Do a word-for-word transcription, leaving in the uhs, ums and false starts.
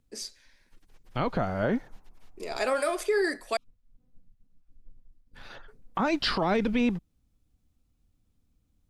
Okay. Yeah, I don't know if you're quite... I try to be...